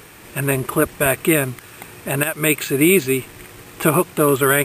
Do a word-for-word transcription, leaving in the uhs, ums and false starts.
and then clip back in, and that makes it easy to hook those or anchor